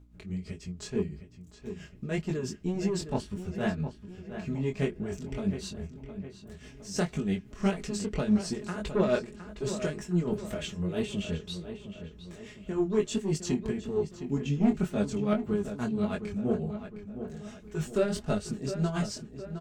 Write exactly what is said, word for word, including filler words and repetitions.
communicating to. Make it as easy as possible for them. Communicate with diplomacy. Secondly, practice diplomacy at work to strengthen your professional relationships. You know, which of these two people would you prefer to work with and like more? The first person is nice